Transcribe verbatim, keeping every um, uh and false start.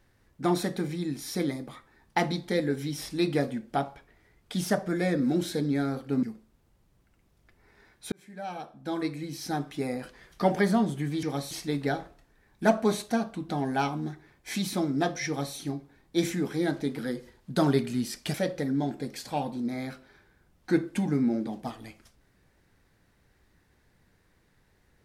Dans cette ville célèbre habitait le vice-légat du pape, qui s'appelait Monseigneur de Mio. Ce fut là, dans l'église Saint-Pierre, qu'en présence du vice-légat, l'apostat tout en larmes fit son abjuration et fut réintégré dans l'église, qu'a fait tellement extraordinaire que tout le monde en parlait.